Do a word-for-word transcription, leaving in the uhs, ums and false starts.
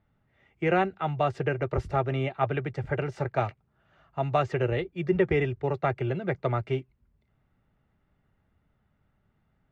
Iran അംബാസിഡറുടെ പ്രസ്താവനയെ അപലപിച്ച federal സർക്കാർ അംബാസിഡറെ ഇതിന്റെ പേരിൽ പുറത്താക്കില്ലെന്ന് വ്യക്തമാക്കി.